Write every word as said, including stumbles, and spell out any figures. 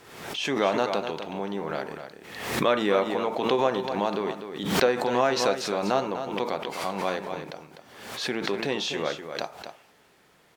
主があなたと共におられる。マリアはこの言葉に戸惑い、一体この挨拶は何のことかと考え込んだ。すると天使は言った。